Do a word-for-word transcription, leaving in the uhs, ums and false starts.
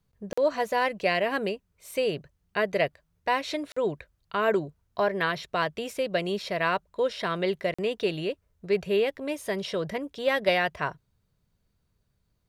दो हजार ग्यारह में सेब, अदरक, पैशन फ़्रूट, आड़ू और नाशपाती से बनी शराब को शामिल करने के लिए विधेयक में संशोधन किया गया था।